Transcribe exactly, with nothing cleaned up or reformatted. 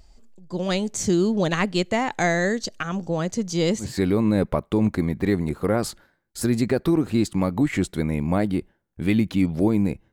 going to, when I get that urge, I'm going to just... Населенная потомками древних рас, среди которых есть могущественные маги, великие воины,